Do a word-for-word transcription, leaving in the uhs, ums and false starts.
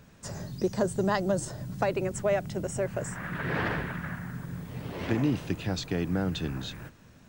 because the magma's fighting its way up to the surface. Beneath the Cascade Mountains,